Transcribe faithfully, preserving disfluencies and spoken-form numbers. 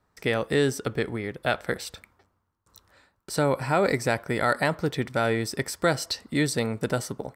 scale is a bit weird at first. So how exactly are amplitude values expressed using the decibel?